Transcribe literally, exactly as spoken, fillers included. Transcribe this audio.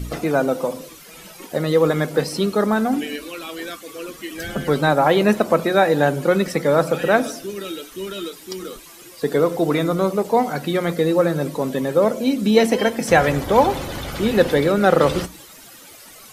Partida, loco. Ahí me llevo el M P cinco, hermano. Vivimos la vida como lo que nada. Pues nada, ahí en esta partida el Antronic se quedó hasta atrás. Los cubro, los cubro, los cubro. Se quedó cubriéndonos, loco. Aquí yo me quedé igual en el contenedor. Y vi a ese crack que se aventó. Y le pegué una rojita.